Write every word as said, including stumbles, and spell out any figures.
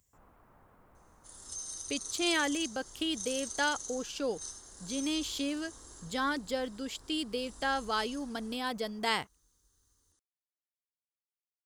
पिच्छें आह्‌ली बक्खी देवता ओशो, जि'नें शिव जां जरदुश्ती देवता वायु मन्नेआ जंदा ऐ।